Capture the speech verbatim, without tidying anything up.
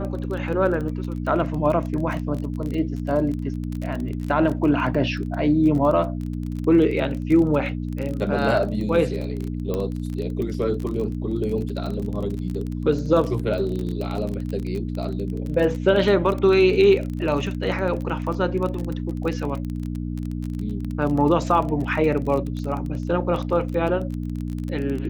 ممكن تكون حلوة لأن أنت مثلا بتتعلم في مهارة في يوم واحد، فأنت ممكن إيه تستغل تس- يعني تتعلم كل حاجة، شو أي مهارة كل يعني في يوم واحد، فاهم؟ تعمل لها ابيوز فكويس يعني، اللي هو تس- يعني كل شويه كل يوم كل يوم تتعلم مهاره جديده، بالظبط. تشوف العالم محتاج ايه وتتعلمه يعني. بس أنا شايف برضو إيه إيه لو شفت أي حاجة ممكن أحفظها دي برضو ممكن تكون كويسة برضو. مم. فالموضوع صعب ومحير برضو بصراحة، بس أنا ممكن أختار فعلا ال-